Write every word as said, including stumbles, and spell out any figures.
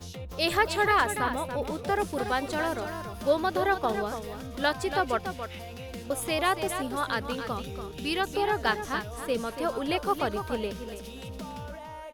ଏହାଛଡ଼ା ଆସାମ ଓ ଉତ୍ତର ପୂର୍ବାଞ୍ଚଳର ଗୋମଧର କୱଁର, ଲଚିତ ବଟ ଓ ସେରାତ ସିଂହ ଆଦିଙ୍କ ବୀରତ୍ୱର ଗାଥା ସେ ମଧ୍ୟ ଉଲ୍ଲେଖ କରିଥିଲେ ।